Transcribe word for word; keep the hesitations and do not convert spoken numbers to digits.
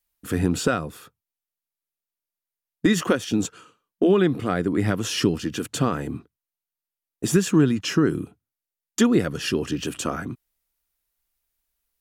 for himself. These questions all imply that we have a shortage of time. Is this really true? Do we have a shortage of time?